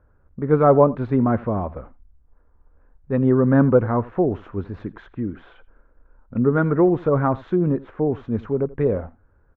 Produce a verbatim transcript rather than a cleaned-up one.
"Because I want to see my father." Then he remembered how false was this excuse, and remembered also how soon its falseness would appear.